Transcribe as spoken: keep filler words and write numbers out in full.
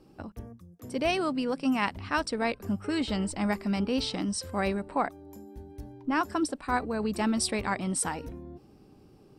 Today we'll be looking at how to write conclusions and recommendations for a report. Now comes the part where we demonstrate our insight.